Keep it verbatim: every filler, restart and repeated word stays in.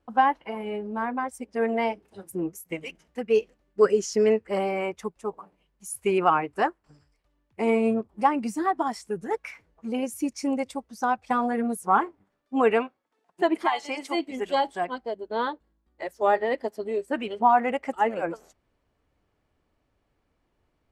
Haber e, mermer sektörüne katılmak istedik. Tabii bu eşimin e, çok çok isteği vardı. E, Yani güzel başladık. İlerisi için de çok güzel planlarımız var. Umarım Tabii her şey kendinizi çok güzel güncel olacak. tutmak adına e, fuarlara katılıyorsunuz. Tabii fuarlara katılıyoruz.